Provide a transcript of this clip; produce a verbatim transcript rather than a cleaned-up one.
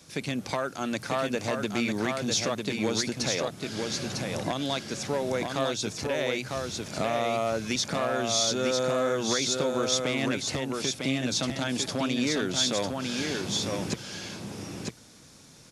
significant part on the car that had to be reconstructed was the tail. Unlike the throwaway cars of today, uh, these cars uh, raced over a span of ten, fifteen, and sometimes twenty years. So